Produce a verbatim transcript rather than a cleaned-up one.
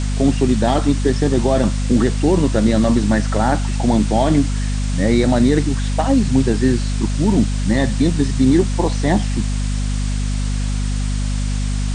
consolidados. A gente percebe agora um retorno também a nomes mais clássicos, como Antônio, né, e a maneira que os pais muitas vezes procuram, né, dentro desse primeiro processo